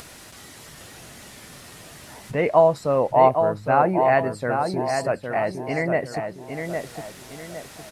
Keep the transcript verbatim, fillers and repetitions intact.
They also they offer value-added services value such as internet, internet, internet, internet